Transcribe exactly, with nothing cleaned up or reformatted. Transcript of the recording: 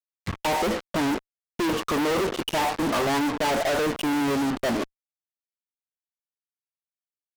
At this point, he was promoted to captain alongside other junior lieutenants.